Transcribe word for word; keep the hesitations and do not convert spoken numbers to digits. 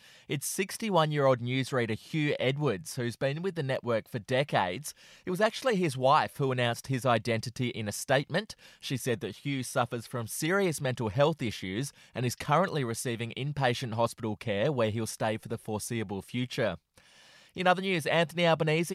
It's sixty-one-year-old newsreader Hugh Edwards, who's been with the network for decades. It was actually his wife who announced his identity in a statement. She said that Hugh suffers from serious mental health issues and is currently receiving inpatient hospital care where he'll stay for the foreseeable future. In other news, Anthony Albanese